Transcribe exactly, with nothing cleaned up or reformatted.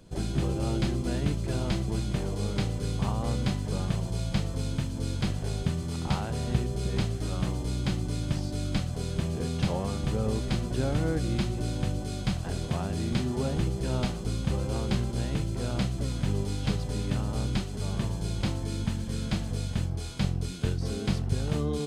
Put on your makeup when you're on the phone. I hate big phones. They're torn, broken, dirty. And why do you wake up and put on your makeup and you'll just be on the phone? This is Bill.